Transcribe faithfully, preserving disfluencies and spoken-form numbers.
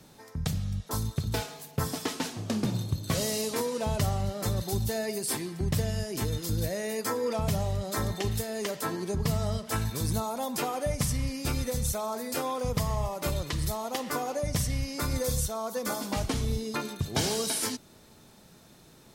Et oh là là, bouteille sur bouteille, et oh là là, bouteille à tour de bras. Nous n'allons pas d'ici, del sali non le vado, nous n'allons pas d'ici, del sale mamma.